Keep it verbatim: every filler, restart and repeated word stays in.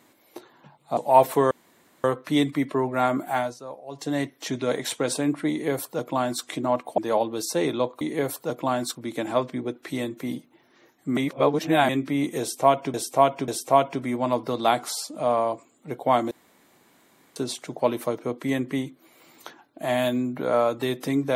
uh, offer a P N P program as an alternate to the express entry if the clients cannot qualify. They always say, look, if the clients, we can help you with P N P. But which P N P is thought to is thought to is thought to be one of the lax uh, requirements to qualify for P N P, and uh, they think that